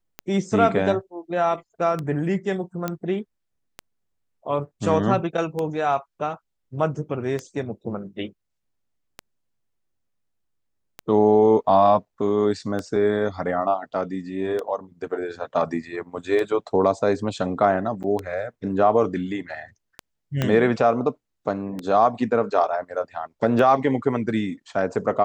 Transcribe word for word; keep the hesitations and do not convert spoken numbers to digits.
तीसरा ठीक है। विकल्प हो गया आपका दिल्ली के मुख्यमंत्री। और चौथा हम्म। विकल्प हो गया आपका मध्य प्रदेश के मुख्यमंत्री। तो आप इसमें से हरियाणा हटा दीजिए और मध्य प्रदेश हटा दीजिए। मुझे जो थोड़ा सा इसमें शंका है ना, वो है पंजाब और दिल्ली में है। मेरे हम्म। विचार में तो पंजाब की तरफ जा रहा है मेरा ध्यान। पंजाब के मुख्यमंत्री शायद से प्रकाश